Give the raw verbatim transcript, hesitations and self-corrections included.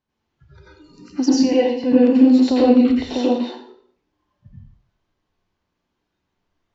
сбер тебе нужно сто один пятьсот